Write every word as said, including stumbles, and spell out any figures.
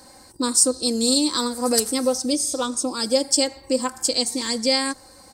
masuk ini, alangkah baiknya Bos Bis langsung aja chat pihak C S-nya aja.